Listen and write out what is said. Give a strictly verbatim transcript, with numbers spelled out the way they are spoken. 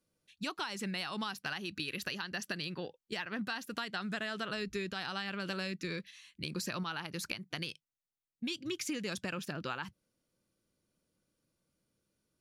jokaisen meidän omasta lähipiiristä, ihan tästä niin kuin Järvenpäästä tai Tampereelta löytyy tai Alajärveltä löytyy niin kuin se oma lähetyskenttä, niin mik, miksi silti olisi perusteltua lähteä?